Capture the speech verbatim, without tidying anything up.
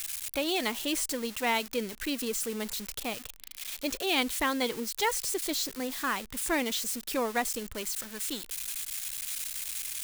Diana hastily dragged in the previously mentioned keg, and Anne found that it was just sufficiently high to furnish a secure resting place for her feet.